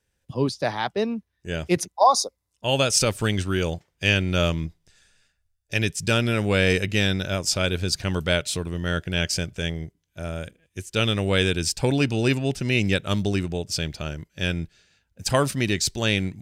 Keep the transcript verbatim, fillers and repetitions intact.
supposed to happen. Yeah. It's awesome. All that stuff rings real. And, um, and it's done in a way, again, outside of his Cumberbatch sort of American accent thing. Uh, it's done in a way that is totally believable to me and yet unbelievable at the same time. And it's hard for me to explain